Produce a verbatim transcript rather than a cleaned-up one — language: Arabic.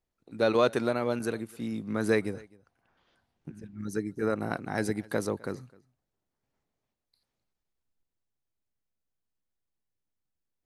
ده الوقت اللي انا بنزل اجيب فيه مزاجي ده. انزل بمزاجي كده، انا انا عايز اجيب كذا وكذا.